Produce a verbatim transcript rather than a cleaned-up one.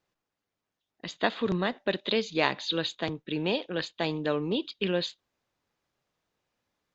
Està format per tres llacs: l'Estany Primer, l'Estany del Mig i l'Estany Segon.